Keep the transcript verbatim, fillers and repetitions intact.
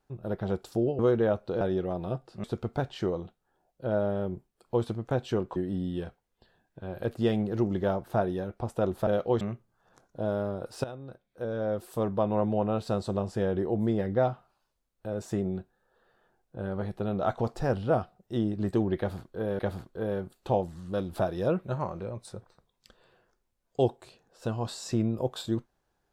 eller kanske två, det var ju det att ärger och annat. Oyster Perpetual. Eh, Oyster Perpetual kom ju i eh, ett gäng roliga färger, pastellfärger. Mm. Eh, sen eh, för bara några månader sen så lanserade Omega eh, sin eh, vad heter den där? Aquaterra i lite olika eh, eh, tavelfärger. Jaha, det har jag inte sett. Och sen har Sin också gjort